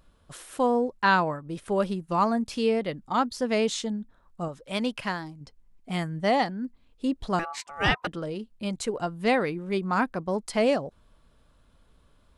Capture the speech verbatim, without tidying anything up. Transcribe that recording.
a full hour before he volunteered an observation of any kind, and then he plunged rapidly into a very remarkable tale.